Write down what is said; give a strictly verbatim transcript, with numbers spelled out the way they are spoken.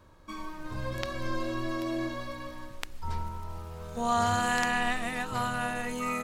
Why are you